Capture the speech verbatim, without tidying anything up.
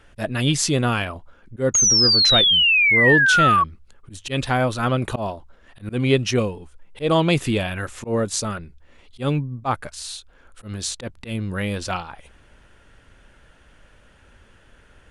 at Nyseian Isle, girt with the river Triton, where old Cham, whose Gentiles Ammon call, and Limia Jove, hid Almathea and her florid son, young Bacchus, from his stepdame Rhea's eye.